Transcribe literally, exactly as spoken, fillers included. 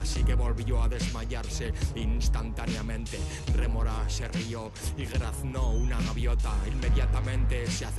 Así que volvió a desmayarse instantáneamente. Rémora se rió y graznó una gaviota. Inmediatamente se acercó